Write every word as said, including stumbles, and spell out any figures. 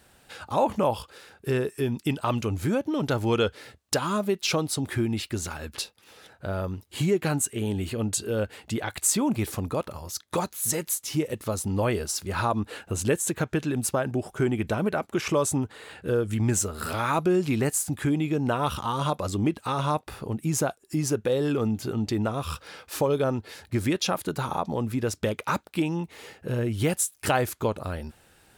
Auch noch äh, in, in Amt und Würden, und da wurde David schon zum König gesalbt. Ähm, hier ganz ähnlich, und äh, die Aktion geht von Gott aus. Gott setzt hier etwas Neues. Wir haben das letzte Kapitel im zweiten Buch Könige damit abgeschlossen, äh, wie miserabel die letzten Könige nach Ahab, also mit Ahab und Isa, Isabel und, und den Nachfolgern gewirtschaftet haben und wie das bergab ging. Äh, jetzt greift Gott ein.